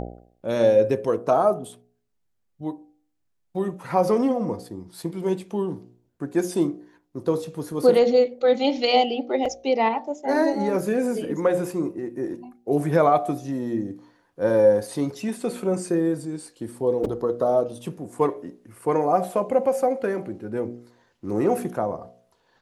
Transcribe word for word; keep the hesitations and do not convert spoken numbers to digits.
é, deportados por, por razão nenhuma, assim, simplesmente por, porque sim. Então, tipo, se você Por, exe- por viver ali, por respirar, tá sendo é, e às vezes, preso. mas assim, e- e- houve relatos de é, cientistas franceses que foram deportados, tipo, foram, foram lá só para passar um tempo, entendeu? Não iam ficar lá.